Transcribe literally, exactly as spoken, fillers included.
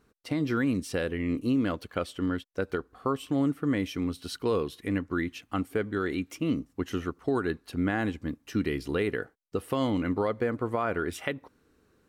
Tangerine said in an email to customers that their personal information was disclosed in a breach on February eighteenth, which was reported to management two days later. The phone and broadband provider is headquartered